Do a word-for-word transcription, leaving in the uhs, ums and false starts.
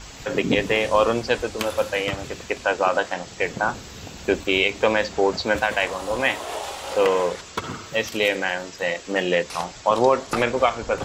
दिखे थे, और उनसे तो तुम्हें पता ही है मैं कित, कितना ज्यादा कनेक्टेड था, क्योंकि एक तो मैं स्पोर्ट्स में था ताइक्वांडो में, तो इसलिए मैं उनसे मिल लेता हूँ और वो मेरे को काफी पसंद